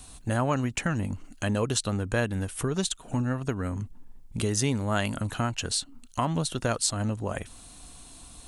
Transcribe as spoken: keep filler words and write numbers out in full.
Now on returning, I noticed on the bed in the furthest corner of the room, Gesine lying unconscious, almost without sign of life.